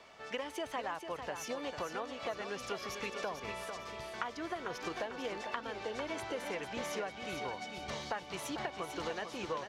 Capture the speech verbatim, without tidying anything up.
Gracias a la aportación económica de nuestros suscriptores. Ayúdanos tú también a mantener este servicio activo. Participa con tu donativo